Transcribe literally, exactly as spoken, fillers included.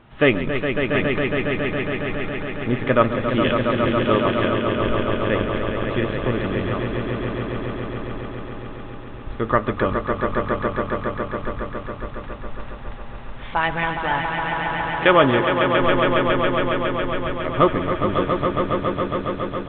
Think. Niska dam Think. Let's go grab the gun. Five rounds left. Go on, you. I'm hoping.